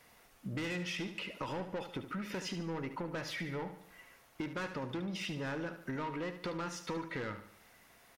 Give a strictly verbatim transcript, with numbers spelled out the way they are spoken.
Berinchyk remporte plus facilement les combats suivants et bat en demi-finale l'Anglais Thomas Stalker.